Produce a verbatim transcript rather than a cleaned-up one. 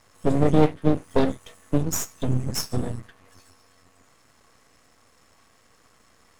immediately felt peace in his mind.